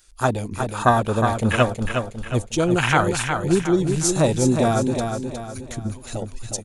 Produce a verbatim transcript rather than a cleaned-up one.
I don't hit harder than I can help. If Jonah Harris would leave his head unguarded, I could not help it.